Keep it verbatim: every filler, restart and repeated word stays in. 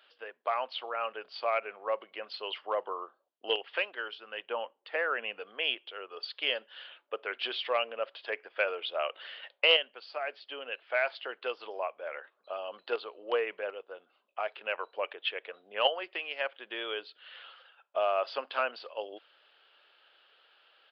They bounce around inside and rub against those rubber little fingers, and they don't tear any of the meat or the skin, but they're just strong enough to take the feathers out. And besides doing it faster, it does it a lot better. Um, it does it way better than I can ever pluck a chicken. The only thing you have to do is uh, sometimes a